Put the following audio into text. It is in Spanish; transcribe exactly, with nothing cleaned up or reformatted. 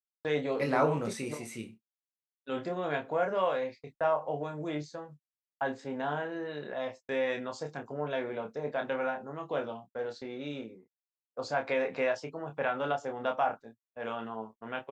sé, yo, En yo la lo uno, sí, sí, último, sí. lo último que me acuerdo es que está Owen Wilson. Al final, este, no sé, están como en la biblioteca, de verdad, no me acuerdo, pero sí, o sea, quedé, quedé así como esperando la segunda parte, pero no, no me acuerdo.